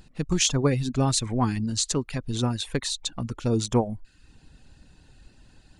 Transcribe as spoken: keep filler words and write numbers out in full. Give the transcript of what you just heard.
He pushed away his glass of wine and still kept his eyes fixed on the closed door.